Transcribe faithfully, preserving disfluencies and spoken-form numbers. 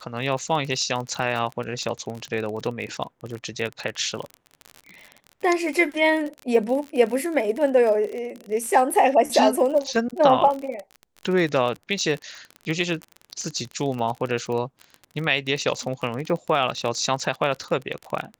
可能要放一些香菜啊或者小葱之类的，我都没放，我就直接开吃了。但是这边也不也不是每一顿都有香菜和小葱的真那么方便。对的，并且尤其是自己住嘛，或者说你买一碟小葱很容易就坏了，小香菜坏的特别快。